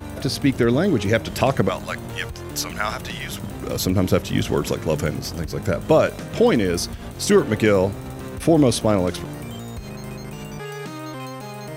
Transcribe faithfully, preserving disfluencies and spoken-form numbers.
to speak their language. You have to talk about, like, you have to somehow have to use, uh, sometimes have to use words like love handles and things like that. But point is, Stuart McGill, foremost spinal expert.